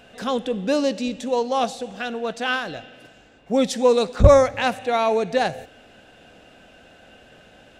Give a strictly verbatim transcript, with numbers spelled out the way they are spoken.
accountability to Allah subhanahu wa ta'ala, which will occur after our death.